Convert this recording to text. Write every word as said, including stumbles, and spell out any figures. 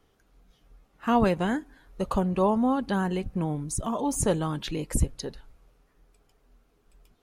However, the Kondomo dialect norms are also largely accepted.